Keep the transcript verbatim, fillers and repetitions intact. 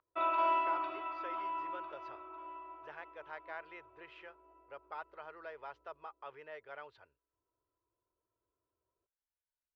काल्पनिक शैली जीवन्त छ, जहाँ कथाकारले दृश्य र पात्रहरूलाई वास्तवमा अभिनय गराउँछन्।